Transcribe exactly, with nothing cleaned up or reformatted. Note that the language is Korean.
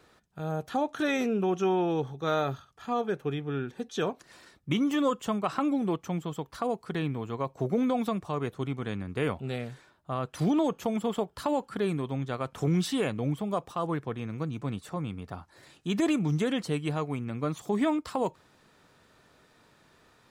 아, 타워크레인 노조가 파업에 돌입을 했죠. 민주노총과 한국노총 소속 타워크레인 노조가 고공농성 파업에 돌입을 했는데요. 네. 아, 두 노총 소속 타워크레인 노동자가 동시에 농성과 파업을 벌이는 건 이번이 처음입니다. 이들이 문제를 제기하고 있는 건 소형 타워